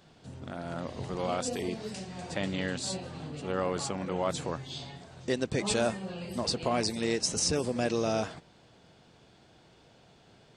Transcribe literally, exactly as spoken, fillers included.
uh, over the last eight, ten years. So they're always someone to watch for. In the picture, not surprisingly, it's the silver medaler